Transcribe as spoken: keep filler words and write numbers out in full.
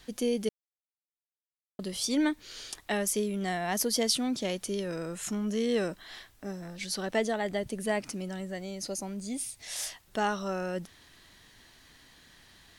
C'était des de films. Euh, c'est une euh, association qui a été euh, fondée, euh, euh, je ne saurais pas dire la date exacte, mais dans les années soixante-dix, par... Euh,